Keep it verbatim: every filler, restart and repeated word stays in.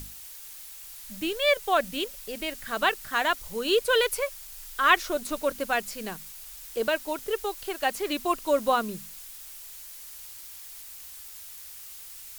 দিনের পর দিন এদের খাবার খারাপ হয়েই চলেছে, আর সহ্য করতে পারছি না। এবার কর্তৃপক্ষের কাছে রিপোর্ট করব আমি।